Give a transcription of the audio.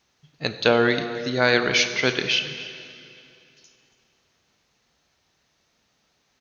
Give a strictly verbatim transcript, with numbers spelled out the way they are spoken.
and Derry, the Irish tradition.